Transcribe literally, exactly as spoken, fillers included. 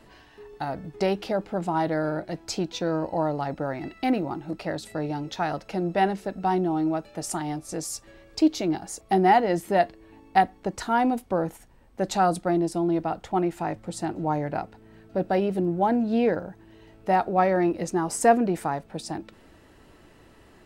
A daycare provider, a teacher, or a librarian, anyone who cares for a young child can benefit by knowing what the science is teaching us. And that is that at the time of birth, the child's brain is only about twenty-five percent wired up. But by even one year, that wiring is now seventy-five percent.